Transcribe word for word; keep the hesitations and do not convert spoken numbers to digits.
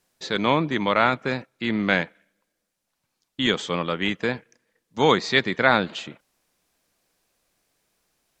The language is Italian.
se non dimorate in me. Io sono la vite, voi siete i tralci.